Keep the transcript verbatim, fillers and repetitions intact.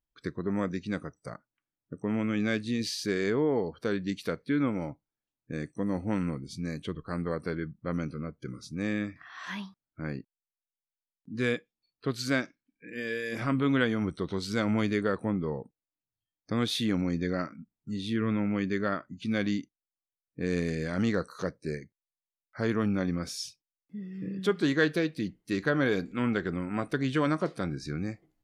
くて子供ができなかった。子供のいない人生を二人で生きたっていうのも、えー、この本のですね、ちょっと感動を与える場面となってますね。はい。はい。で、突然、えー、半分ぐらい読むと突然思い出が今度、楽しい思い出が、虹色の思い出がいきなり、えー、網がかかって灰色になります。ちょっと胃が痛いって言って胃カメラで飲んだけど全く異常はなかったんですよね。